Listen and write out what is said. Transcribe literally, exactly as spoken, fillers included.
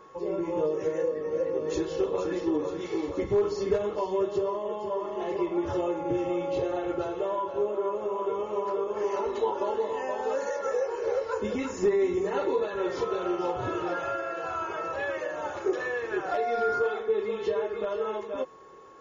چه سوالی بود؟ پرسیدن آقا جان اگه میخوای بری کربلا برو. دیگه زینب و براشو داره با خونه اگه میخوای بری کربلا برو.